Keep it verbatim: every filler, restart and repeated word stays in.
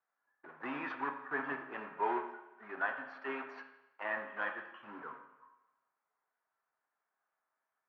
These were printed in both the United States and United Kingdom.